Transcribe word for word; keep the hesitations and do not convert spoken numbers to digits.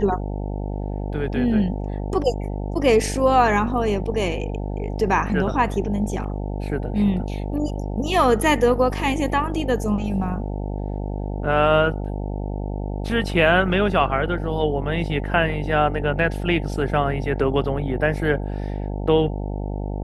对吧？对对对，嗯，不给不给说，然后也不给，对吧？很是的，多话题不能讲。是的，是嗯，的。你你有在德国看一些当地的综艺吗？呃，之前没有小孩儿的时候，我们一起看一下那个 Netflix 上一些德国综艺，但是都